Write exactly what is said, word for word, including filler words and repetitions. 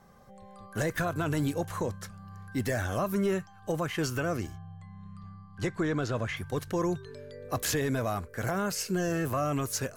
Lékárna není obchod, jde hlavně o vaše zdraví. Děkujeme za vaši podporu a přejeme vám krásné Vánoce